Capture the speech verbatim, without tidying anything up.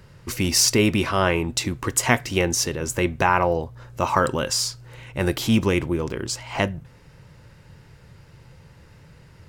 Luffy stay behind to protect Yensid as they battle the Heartless, and the Keyblade wielders head